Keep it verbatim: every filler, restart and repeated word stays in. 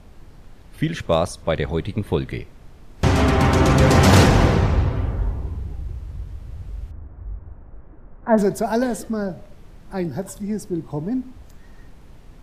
Viel Spaß bei der heutigen Folge. Also zuallererst mal ein herzliches Willkommen.